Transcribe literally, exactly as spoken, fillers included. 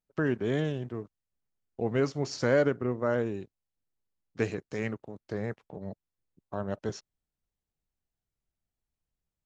perdendo, ou mesmo o cérebro vai derretendo com o tempo, conforme a pessoa.